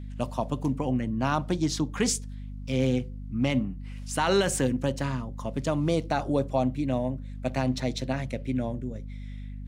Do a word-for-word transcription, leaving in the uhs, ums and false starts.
เราขอบพระคุณพระองค์ในนามพระเยซูคริสต์เอเมนสรรเสริญพระเจ้าขอพระเจ้าเมตตาอวยพรพี่น้องประทานชัยชนะให้แก่พี่น้องด้วย